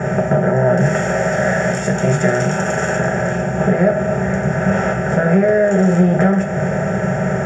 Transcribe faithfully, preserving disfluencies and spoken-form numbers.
Should take turn. Yep. So here is the dump